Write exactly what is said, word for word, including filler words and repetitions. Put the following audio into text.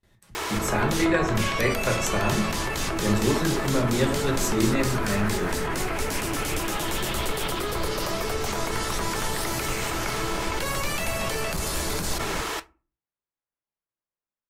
Die Zahnräder sind schräg verzahnt und so sind immer mehrere Zähne im Einsatz.